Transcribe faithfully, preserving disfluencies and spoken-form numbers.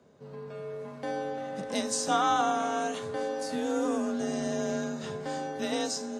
It's hard to live this